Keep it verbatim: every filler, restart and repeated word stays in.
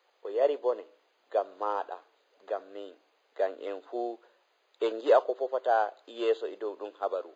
o yari bone gam maɗa gam min gam en fuu en gi'a ko fofata yeeso e dow ɗum habaru